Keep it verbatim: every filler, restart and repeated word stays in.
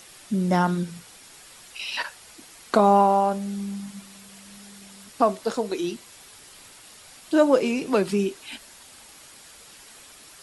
Năm. Con không, tôi không gợi ý. Tôi không gợi ý bởi vì